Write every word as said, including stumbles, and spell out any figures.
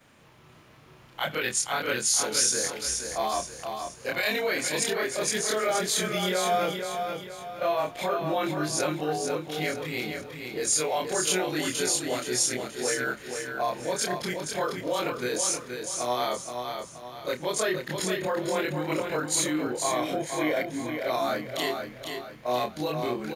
I bet it's, I bet it's so bet sick. It's so sick. Uh, uh, yeah, but anyways, let's get, let's get started on to the uh, uh, part one Resemble campaign. Yeah, so unfortunately, this one is single player. Uh, once I complete the part one of this, uh, like once I complete part one and move on to part two, uh, hopefully I can uh, get uh, Blood Moon.